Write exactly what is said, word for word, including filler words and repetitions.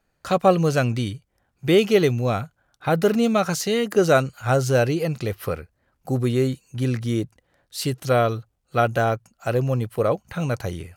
खाफाल मोजां दि बे गेलेमुआ हादोरनि माखासे गोजान हाजोआरि एनक्लेभफोर, गुबैयै गिलगित, चित्राल, लाद्दाख आरो मणिपुराव थांना थायो।